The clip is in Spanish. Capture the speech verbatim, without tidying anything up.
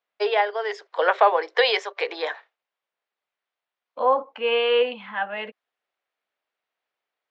Veía algo de su color favorito y eso quería. Okey, a ver.